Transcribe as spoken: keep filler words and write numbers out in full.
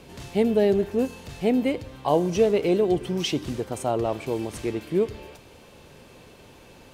hem dayanıklı hem de avuca ve ele oturur şekilde tasarlanmış olması gerekiyor.